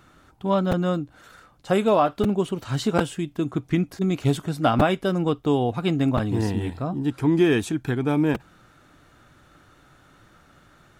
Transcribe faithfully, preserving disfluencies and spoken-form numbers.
또 하나는 자기가 왔던 곳으로 다시 갈 수 있던 그 빈틈이 계속해서 남아있다는 것도 확인된 거 아니겠습니까? 네, 이제 경계 실패, 그다음에